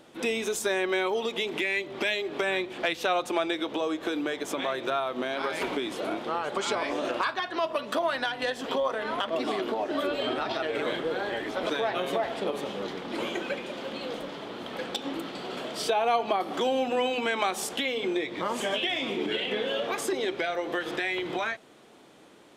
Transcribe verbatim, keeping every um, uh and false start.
D's the same, man. Hooligan gang, bang, bang. Hey, shout out to my nigga Blow. He couldn't make it. Somebody died, man. Rest in peace, man. All right, for sure. I got them up on coin out there. It's recording. I'm keeping you recording, too. I got it. Right, right, too. Shout out my goon room and my scheme niggas. Okay. Scheme, nigga. I seen your battle versus Dame Black.